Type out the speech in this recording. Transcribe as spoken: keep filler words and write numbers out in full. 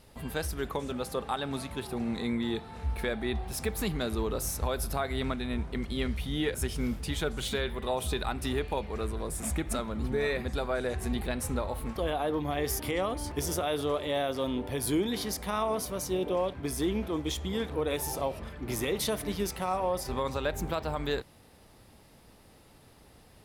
auf ein Festival kommt und dass dort alle Musikrichtungen irgendwie querbeet, das gibt's nicht mehr so, dass heutzutage jemand in den, im E M P sich ein T-Shirt bestellt, wo drauf steht Anti-Hip-Hop oder sowas. Das gibt's einfach nicht mehr. Nee. Mittlerweile sind die Grenzen da offen. Euer Album heißt Chaos. Ist es also eher so ein persönliches Chaos, was ihr dort besingt und bespielt, oder ist es auch ein gesellschaftliches Chaos? Also bei unserer letzten Platte haben wir